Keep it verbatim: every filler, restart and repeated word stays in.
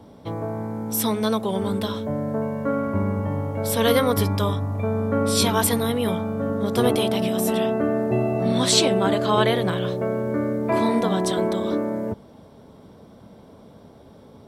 そんなの傲慢だ。それでもずっと幸せの意味を求めていた気がする。もし生まれ変われるなら今度はちゃんと